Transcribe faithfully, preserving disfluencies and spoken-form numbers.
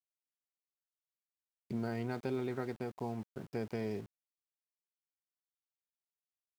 Imagínate la libra que te compre, te, te,